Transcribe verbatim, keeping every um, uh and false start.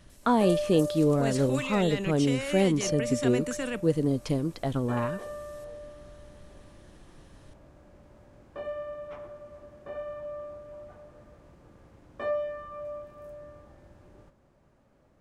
I think you are a little hard upon your friend, said the Duke, with an attempt at a laugh.